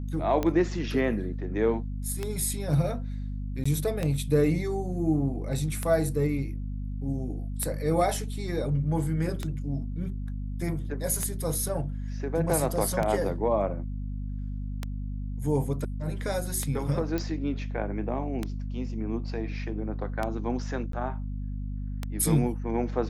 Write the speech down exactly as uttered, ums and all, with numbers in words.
Algo desse gênero, entendeu? Sim, sim, aham. Justamente. Daí o, a gente faz daí o, eu acho que o movimento, o, um, tem essa situação, Você vai tem uma estar na tua situação que casa é, agora? vou, vou estar em casa, sim, Então, vou aham. fazer o seguinte, cara, me dá uns quinze minutos aí chegando na tua casa, vamos sentar e Sim, vamos, vamos fazer